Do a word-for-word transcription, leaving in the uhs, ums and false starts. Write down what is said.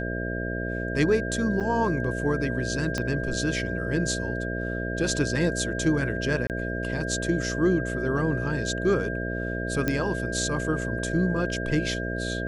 They wait too long before they resent an imposition or insult. Just as ants are too energetic and cats too shrewd for their own highest good, so the elephants suffer from too much patience.